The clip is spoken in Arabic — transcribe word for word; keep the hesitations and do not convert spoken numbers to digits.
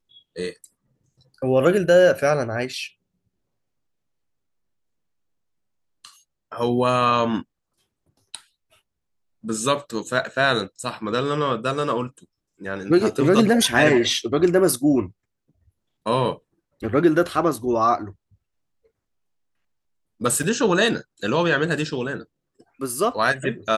ايه. هو الراجل ده فعلا عايش؟ هو بالظبط، هو فع- فعلا صح، ما ده اللي انا ده اللي انا قلته. يعني انت الراجل الراجل هتفضل ده مش تحارب. عايش، الراجل ده مسجون. اه. الراجل ده اتحبس جوه عقله. بس دي شغلانه اللي هو بيعملها، دي شغلانه. بالظبط، وعايز يبقى، ايوه.